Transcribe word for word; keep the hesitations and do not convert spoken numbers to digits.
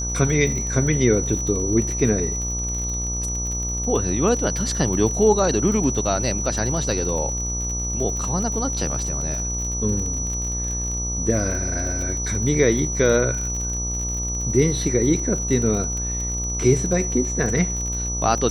紙に、紙にはちょっと置いてけない。そうですね、言われては確かにもう旅行ガイド、ルルブとかね、昔ありましたけど、もう買わなくなっちゃいましたよね。うん。じゃあ、紙がいいか、電子がいいかっていうのは、ケースバイケースだね。まあ、あと